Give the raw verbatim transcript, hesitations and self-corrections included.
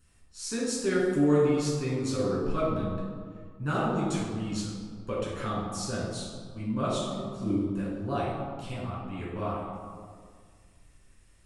Since therefore these things are repugnant, not only to reason, but to common sense, we must conclude that light cannot be a body.